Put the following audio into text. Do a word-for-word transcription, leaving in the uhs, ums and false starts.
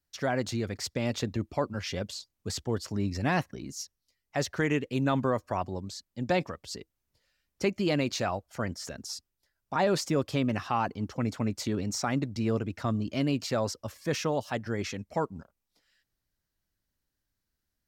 strategy of expansion through partnerships with sports leagues and athletes has created a number of problems in bankruptcy. Take the N H L, for instance. BioSteel came in hot in twenty twenty-two and signed a deal to become the N H L's official hydration partner.